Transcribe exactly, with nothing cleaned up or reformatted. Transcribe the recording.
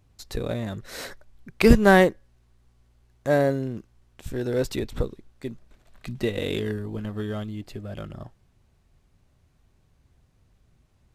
It's two A M Good night, and for the rest of you, it's probably good, good day, or whenever you're on YouTube, I don't know.